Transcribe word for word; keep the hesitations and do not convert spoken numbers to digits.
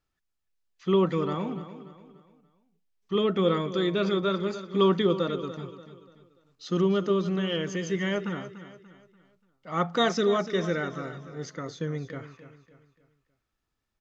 Float हो रहा हूँ, फ्लोट हो रहा हूँ, तो इधर से उधर बस फ्लोट ही होता रहता था। शुरू में तो उसने ऐसे ही सिखाया था। आपका शुरुआत कैसे रहा था इसका, स्विमिंग का?